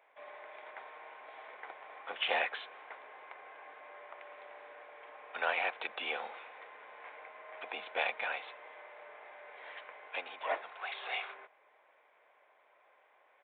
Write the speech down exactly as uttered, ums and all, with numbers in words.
Look, Jax, when I have to deal with these bad guys, I need you someplace safe.